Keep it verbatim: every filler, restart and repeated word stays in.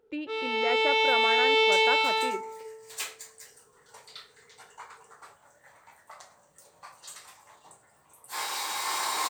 ती इल्ल्याशा प्रमाणान स्वता खातीर